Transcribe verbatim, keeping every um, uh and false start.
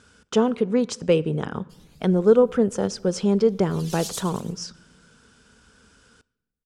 John could reach the baby now, and the little princess was handed down by the tongs.